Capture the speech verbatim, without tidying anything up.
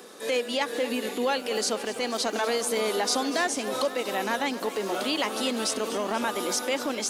Este viaje virtual que les ofrecemos a través de las ondas en COPE Granada, en COPE Motril, aquí en nuestro programa del espejo, en este